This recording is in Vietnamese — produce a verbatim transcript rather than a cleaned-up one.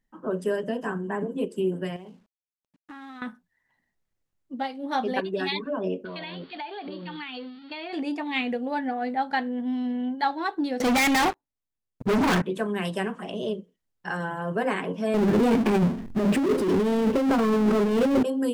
Rồi chơi tới tầm ba bốn giờ chiều về. À, vậy cũng hợp Thì lý tầm giờ nha. đó là đẹp Cái đấy rồi. cái đấy là đi Ừ. trong ngày, cái đấy là đi trong ngày được luôn rồi, đâu cần đâu có mất nhiều thời gian đâu. Đúng rồi, để trong ngày cho nó khỏe em. Ờ, với lại thêm nữa nha, à, một chút chị nghe cái con con bé bé My